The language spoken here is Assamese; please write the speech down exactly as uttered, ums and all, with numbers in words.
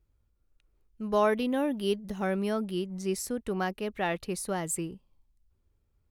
বৰদিনৰ গীত ধৰ্মীয় গীত যীচু তোমাকে প্ৰাৰ্থিছো আজি